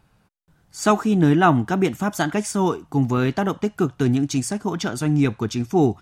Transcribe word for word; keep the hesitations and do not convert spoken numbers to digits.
Sau khi nới lỏng các biện pháp giãn cách xã hội cùng với tác động tích cực từ những chính sách hỗ trợ doanh nghiệp của chính phủ